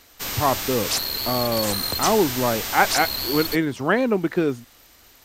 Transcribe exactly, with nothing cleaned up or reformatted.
popped up. Um, I was like, I, I and it's random because